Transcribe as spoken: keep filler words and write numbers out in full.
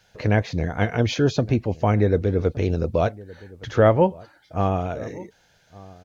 connection there. I, I'm sure some people find it a bit of a pain in the butt to travel. Uh,